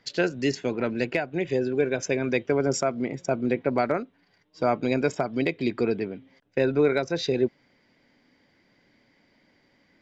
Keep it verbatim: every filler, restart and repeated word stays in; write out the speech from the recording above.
This programme লিখে আপনি ফেসবুকের কাছে এখানে দেখতে পাচ্ছেন সাবমিট সাবমিট একটা বাটন। সো আপনি এখান থেকে সাবমিটে ক্লিক করে দেবেন। ফেসবুকের কাছে শেয়ার